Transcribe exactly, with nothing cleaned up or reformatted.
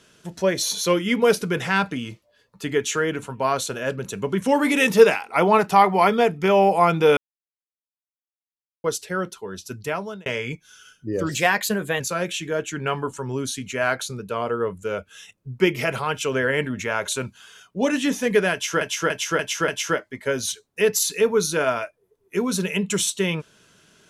place. So you must have been happy to get traded from Boston to Edmonton. But before we get into that, I want to talk about, I met Bill on the West Territories, the Delaney, yes. through Jackson Events. I actually got your number from Lucy Jackson, the daughter of the big head honcho there, Andrew Jackson. What did you think of that trip, trip, trip, trip, trip? Because it's, it was, uh, it was an interesting